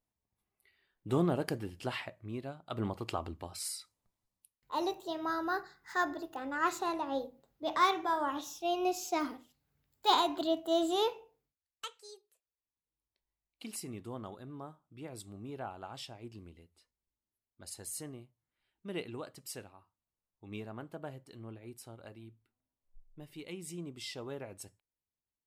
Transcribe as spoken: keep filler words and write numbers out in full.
دونا ركضت تلحق ميرا قبل ما تطلع بالباص. قالت لي ماما خبرك عن عشاء العيد بأربعة وعشرين الشهر، تقدري تيجي؟ أكيد. كل سنة دونا وإمها بيعزموا ميرا على عشاء عيد الميلاد، بس هالسنة مرق الوقت بسرعة وميرا ما انتبهت إنه العيد صار قريب. ما في أي زينة بالشوارع تذكر.